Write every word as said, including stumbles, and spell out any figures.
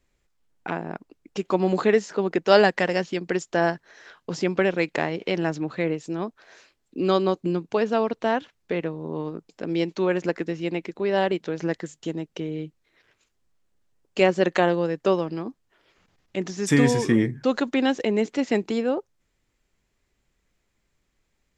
a- que como mujeres como que toda la carga siempre está o siempre recae en las mujeres, ¿no? No, no, no puedes abortar, pero también tú eres la que te tiene que cuidar y tú eres la que se tiene que, que hacer cargo de todo, ¿no? Entonces, Sí, sí, ¿tú, sí. tú qué opinas en este sentido?